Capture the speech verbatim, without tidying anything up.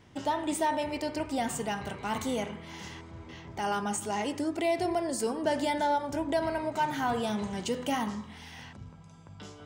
hitam di samping pintu truk yang sedang terparkir. Tak lama setelah itu, pria itu menzoom bagian dalam truk dan menemukan hal yang mengejutkan.